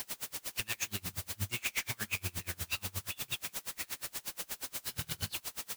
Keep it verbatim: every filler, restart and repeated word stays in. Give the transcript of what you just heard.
can actually discharge you there, so we're supposed to be. Uh, that's